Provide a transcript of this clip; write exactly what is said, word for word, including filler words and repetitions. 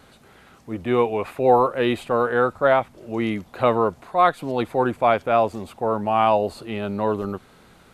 We do it with four A-Star aircraft. We cover approximately forty-five thousand square miles in northern